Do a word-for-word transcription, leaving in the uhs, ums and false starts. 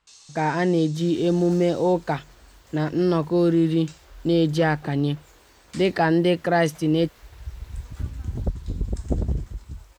ka a na-eji emume ụka na nnọkọ oriri na-eji akanye, dịka Ndị Kraịst na-echeta